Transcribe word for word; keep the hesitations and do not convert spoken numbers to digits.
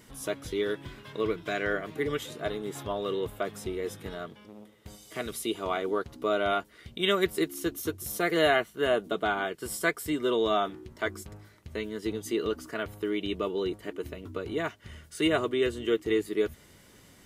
sexier, a little bit better. I'm pretty much just adding these small little effects so you guys can um, kind of see how I worked. But uh, you know, it's it's it's it's a sec it's a sexy little um, text thing. As you can see, it looks kind of three D bubbly type of thing. But yeah, so yeah, I hope you guys enjoyed today's video.